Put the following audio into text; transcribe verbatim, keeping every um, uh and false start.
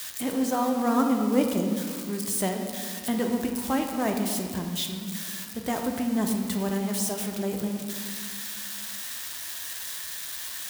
"It was all wrong and wicked," Ruth said, "and it will be quite right if they punish me, but that would be nothing to what I have suffered lately."